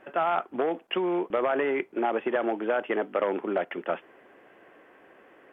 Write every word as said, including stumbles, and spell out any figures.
ታ በወቅቱ በባሌ እና በሲዳሞ ግዛት የነበረውን ሁላችሁም ታስ